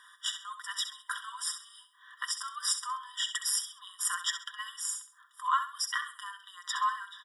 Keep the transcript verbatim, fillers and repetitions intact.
She looked at me closely, as though astonished to see me in such a place, for I was elegantly attired.